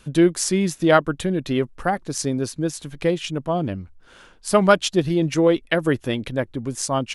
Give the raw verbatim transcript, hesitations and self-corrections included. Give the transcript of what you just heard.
The Duke seized the opportunity of practicing this mystification upon him. So much did he enjoy everything connected with Sancho